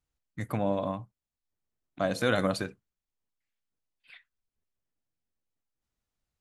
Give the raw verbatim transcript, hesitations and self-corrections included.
Que es como. Vale, seguro la conoces.